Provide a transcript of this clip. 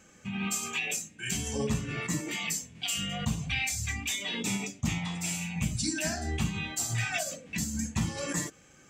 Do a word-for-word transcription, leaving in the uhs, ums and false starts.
Chile.